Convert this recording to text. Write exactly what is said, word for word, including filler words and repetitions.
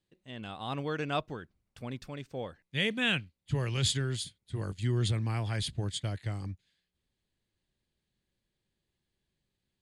and uh, onward and upward, twenty twenty-four. Amen. To our listeners, to our viewers on mile high sports dot com.